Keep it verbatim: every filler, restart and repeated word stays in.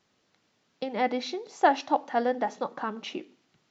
in addition such top talent does not come cheap